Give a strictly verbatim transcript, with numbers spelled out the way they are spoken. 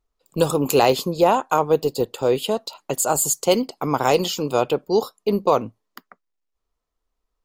Noch im gleichen Jahr arbeitete Teuchert als Assistent am Rheinischen Wörterbuch in Bonn.